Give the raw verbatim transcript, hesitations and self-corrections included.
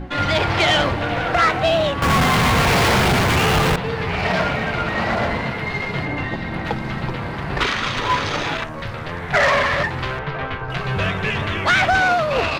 Let's go! Rocky! Wahoo!